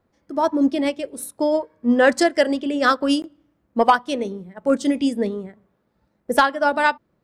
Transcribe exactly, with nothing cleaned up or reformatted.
तो बहुत मुमकिन है कि उसको नर्चर करने के लिए यहाँ कोई मौके नहीं है, अपॉर्चुनिटीज़ नहीं है। मिसाल के तौर पर आप